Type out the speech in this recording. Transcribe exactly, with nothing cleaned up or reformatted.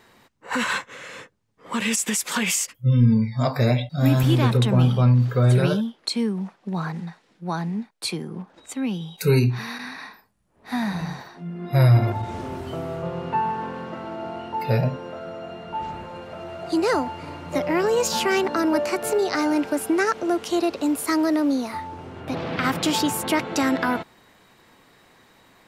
What is this place? Hmm, okay. Uh, Repeat after me. One, one three, two, one. One, two, three. Three. Okay. You know, the earliest shrine on Watatsumi Island was not located in Sangonomiya. But after she struck down our